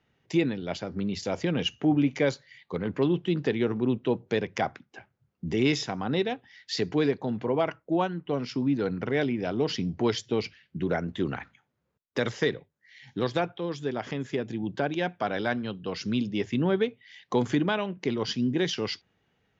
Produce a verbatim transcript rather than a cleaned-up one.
tienen las administraciones públicas con el Producto Interior Bruto per cápita. De esa manera se puede comprobar cuánto han subido en realidad los impuestos durante un año. Tercero, los datos de la Agencia Tributaria para el año dos mil diecinueve confirmaron que los ingresos